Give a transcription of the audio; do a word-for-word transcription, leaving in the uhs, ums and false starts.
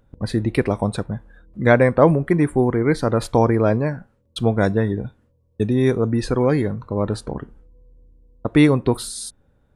Masih dikit lah konsepnya. Nggak ada yang tahu, mungkin di full release ada storyline-nya, semoga aja gitu. Jadi lebih seru lagi kan kalau ada story. Tapi untuk